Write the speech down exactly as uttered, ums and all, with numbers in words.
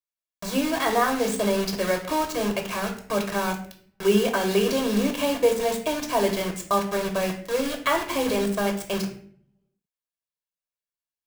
You are now listening to the Reporting Accounts podcast. We are leading U K business intelligence, offering both free and paid insights into